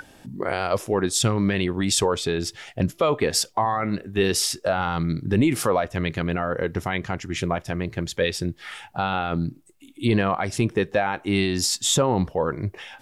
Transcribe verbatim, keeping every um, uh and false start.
uh, afforded so many resources and focus on this, um, the need for lifetime income in our defined contribution lifetime income space. And, um, you know, I think that that is so important.